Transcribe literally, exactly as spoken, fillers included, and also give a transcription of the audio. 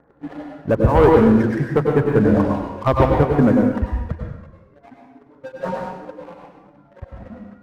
La parole est à Monsieur Christophe Castaner, rapporteur thématique.